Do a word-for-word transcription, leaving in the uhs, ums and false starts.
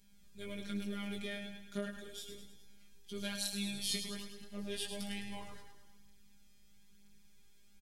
Then when it comes around again, Kurt goes through. So that's the secret of this homemade marker.